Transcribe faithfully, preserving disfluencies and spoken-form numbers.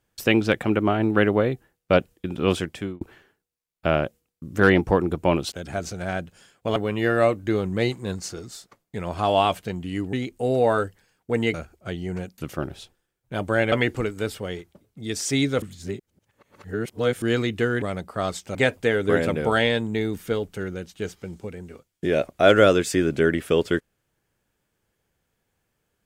things that come to mind right away, but those are two uh, very important components. It hasn't had, well, when you're out doing maintenances, you know, how often do you re, or when you, a, a unit? The furnace. Now, Brandon, let me put it this way. You see the, the here's life really dirty run across to get there. There's brand a new. brand new filter that's just been put into it. Yeah, I'd rather see the dirty filter.